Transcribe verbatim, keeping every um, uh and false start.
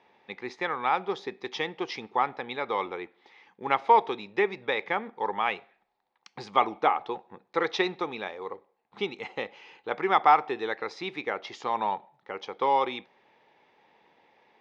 né Cristiano Ronaldo settecentocinquantamila dollari. Una foto di David Beckham, ormai svalutato, trecentomila euro. Quindi eh, la prima parte della classifica ci sono calciatori,